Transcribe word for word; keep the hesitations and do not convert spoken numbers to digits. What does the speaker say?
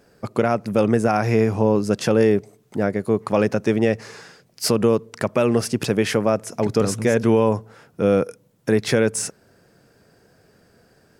Akorát velmi záhy ho začali nějak jako kvalitativně co do kapelnosti převyšovat autorské duo uh, Richards